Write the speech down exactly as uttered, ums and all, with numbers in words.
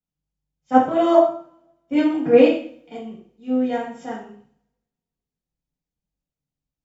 Sapporo Film Grade and Eu Yan Sang.